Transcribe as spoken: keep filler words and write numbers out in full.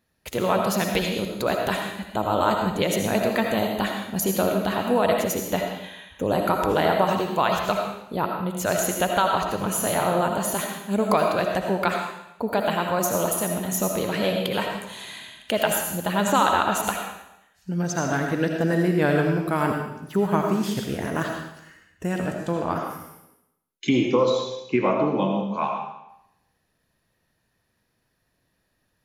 luontoisempi juttu, että, että tavallaan että mä tiesin jo etukäteen, että mä sitoudun tähän vuodeksi ja sitten tulee kapula ja vahdinvaihto. Ja nyt se olisi sitten tapahtumassa ja ollaan tässä rukoiltu, että kuka, kuka tähän voisi olla semmoinen sopiva henkilö. Ketäs me tähän saadaan, Asta? No me saadaankin nyt tänne linjoille mukaan Juha Vihriälä. Tervetuloa. Kiitos. Kiva tulla mukaan.